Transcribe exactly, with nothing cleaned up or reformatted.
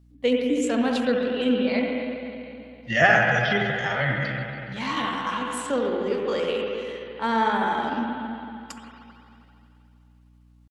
Thank you so much for being here. Yeah, thank you for having me. Yeah, absolutely. Um,